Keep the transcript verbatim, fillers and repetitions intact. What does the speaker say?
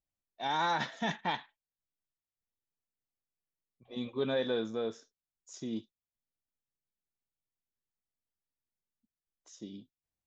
Ah, ninguno de los dos. Sí, sí.